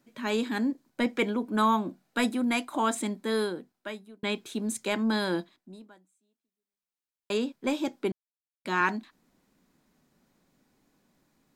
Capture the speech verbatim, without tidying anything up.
ไทยหันไปเป็นลูกน้องไปอยู่ใน call center ไปอยู่ในทีม scammer มีบัญชีและเฮ็ดเป็นการ